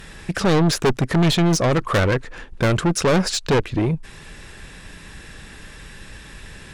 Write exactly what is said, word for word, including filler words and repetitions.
He claims that the Commission is autocratic, down to its last deputy,